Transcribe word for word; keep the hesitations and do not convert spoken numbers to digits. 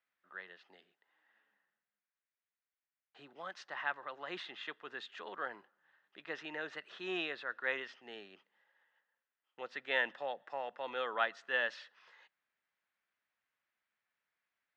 greatest need. He wants to have a relationship with his children because he knows that he is our greatest need. Once again, Paul, Paul, Paul Miller writes this.